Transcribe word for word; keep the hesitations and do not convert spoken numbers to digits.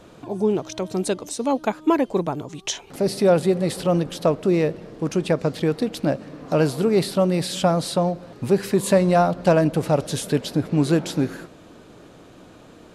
ogólnokształcącego w Suwałkach Marek Urbanowicz. Festiwal z jednej strony kształtuje uczucia patriotyczne, ale z drugiej strony jest szansą wychwycenia talentów artystycznych, muzycznych,